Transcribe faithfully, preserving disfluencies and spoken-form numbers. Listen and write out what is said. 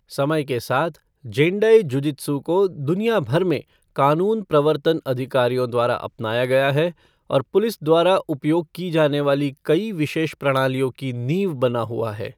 समय के साथ, जेंडाई जुजित्सु को दुनिया भर में कानून प्रवर्तन अधिकारियों द्वारा अपनाया गया है और पुलिस द्वारा उपयोग की जाने वाली कई विशेष प्रणालियों की नींव बना हुआ है।